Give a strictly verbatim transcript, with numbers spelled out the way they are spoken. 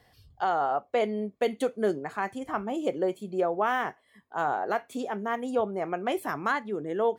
เอ่อเป็นเป็นจุดหนึ่งนะคะที่ทำให้เห็นเลยทีเดียวว่าเอ่อลัทธิอำนาจนิยมเนี่ยมันไม่สามารถอยู่ในโลก